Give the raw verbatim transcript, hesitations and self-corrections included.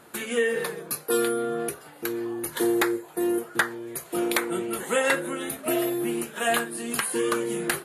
Yeah. And the reverend will be glad to see you.